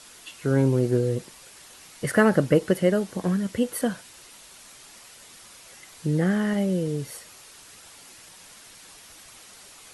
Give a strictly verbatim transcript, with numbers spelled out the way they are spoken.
Extremely good. It's kind of like a baked potato, but on a pizza. Nice.